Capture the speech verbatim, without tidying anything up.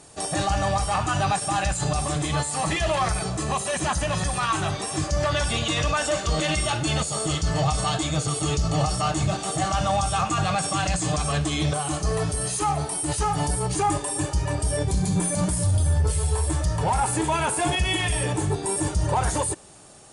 Ela não anda armada, mas parece uma bandida. Sorria, Luana, você está sendo filmada. Eu meu dinheiro, mas eu tô querendo a vida. Sou doido por rapariga, sou doido por rapariga. Ela não anda armada, mas parece uma bandida. Show, show, show. Bora sim, bora seu menino. Bora, show.